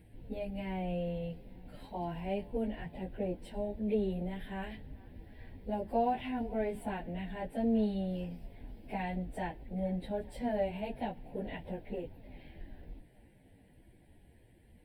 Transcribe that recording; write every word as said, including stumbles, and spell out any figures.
ยังไงขอให้คุณอัธกฤษโชคดีนะคะแล้วก็ทางบริษัทนะคะจะมีการจัดเงินชดเชยให้กับคุณอัธกฤษ